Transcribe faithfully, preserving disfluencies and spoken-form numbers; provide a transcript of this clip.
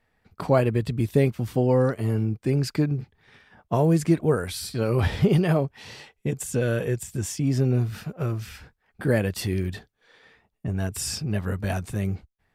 quite a bit to be thankful for, and things could always get worse. So, you know, it's uh, it's the season of, of gratitude, and that's never a bad thing.